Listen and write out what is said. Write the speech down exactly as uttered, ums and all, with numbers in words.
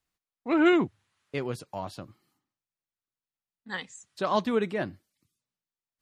Woohoo! It was awesome. Nice. So I'll do it again.